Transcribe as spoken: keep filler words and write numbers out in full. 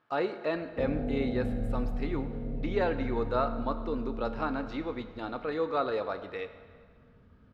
I N M A S ಸಂಸ್ಥೆಯು ಡಿಆರ್ಡಿಒದ ಮತ್ತೊಂದು ಪ್ರಧಾನ ಜೀವವಿಜ್ಞಾನ ಪ್ರಯೋಗಾಲಯವಾಗಿದೆ.